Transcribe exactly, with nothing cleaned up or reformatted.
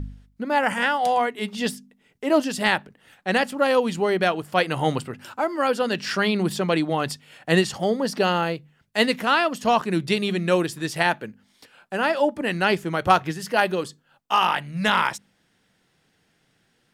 No matter how hard, it just, it'll just happen. And that's what I always worry about with fighting a homeless person. I remember I was on the train with somebody once, and this homeless guy, and the guy I was talking to didn't even notice that this happened. And I open a knife in my pocket because this guy goes, ah, nah.